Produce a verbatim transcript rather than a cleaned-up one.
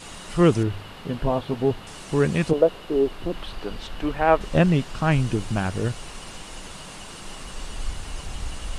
Further, impossible for an intellectual substance to have any kind of matter.